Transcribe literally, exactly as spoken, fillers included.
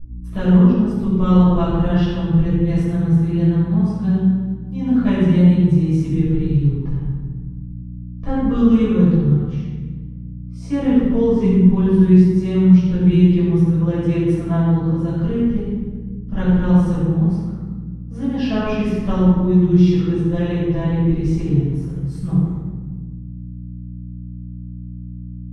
Осторожно ступала по окрашенным предместным извилинам мозга, не находя нигде себе приюта. Так было и в эту ночь. Серый в полдень, пользуясь тем, что веки мозговладельца наглухо закрыты, прокрался в мозг, замешавшись в толпу идущих издали вдали переселенцев снов.